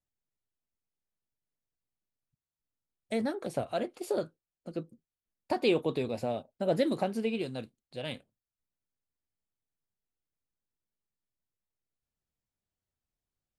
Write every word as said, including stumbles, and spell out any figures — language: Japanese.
え、なんかさ、あれってさ、なんか、縦横というかさ、なんか全部貫通できるようになるんじゃないの？